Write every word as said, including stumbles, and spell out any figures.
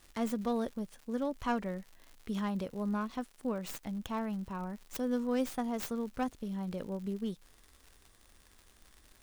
as a bullet with little powder behind it will not have force and carrying power, so the voice that has little breath behind it will be weak.